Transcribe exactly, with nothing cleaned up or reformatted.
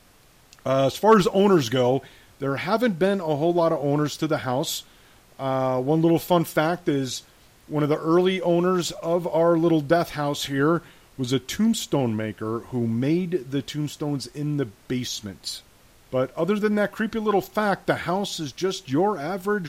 Uh, as far as owners go, there haven't been a whole lot of owners to the house. Uh, one little fun fact is one of the early owners of our little death house here was a tombstone maker who made the tombstones in the basement. But other than that creepy little fact, the house is just your average